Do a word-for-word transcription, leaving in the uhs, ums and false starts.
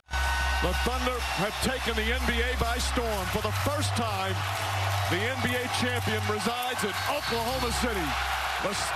The Thunder have taken the N B A by storm. For the first time, the N B A champion resides in Oklahoma City. The